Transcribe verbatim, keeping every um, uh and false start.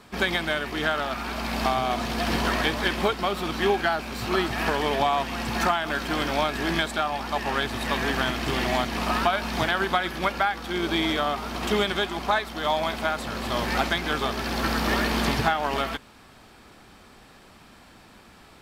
Thinking that if we had a, um, it, it put most of the Buell guys to sleep for a little while, trying their two into ones. We missed out on a couple races because we ran a two into one. But when everybody went back to the uh, two individual pipes, we all went faster. So I think there's a some power left.